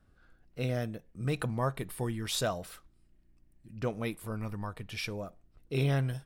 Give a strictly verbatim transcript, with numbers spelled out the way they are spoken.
and make a market for yourself. Don't wait for another market to show up. And